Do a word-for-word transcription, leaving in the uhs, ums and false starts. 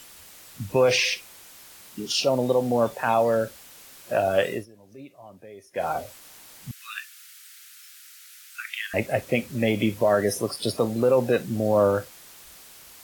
Bush is shown a little more power, uh, is an elite on-base guy. But again, I, I think maybe Vargas looks just a little bit more